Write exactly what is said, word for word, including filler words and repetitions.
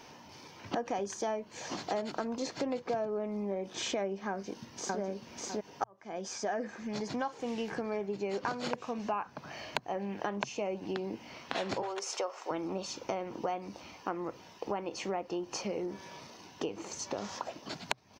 Okay, so um, I'm just going to go and uh, show you how to... So, so, okay, so there's nothing you can really do. I'm going to come back um, and show you um, all the stuff when this, um, when I'm when it's ready to give stuff.